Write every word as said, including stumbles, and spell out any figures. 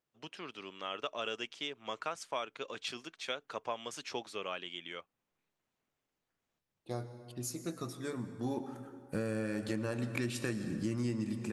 Bu tür durumlarda aradaki makas farkı açıldıkça kapanması çok zor hale geliyor. Ya kesinlikle katılıyorum. Bu e, genellikle işte yeni yenilikler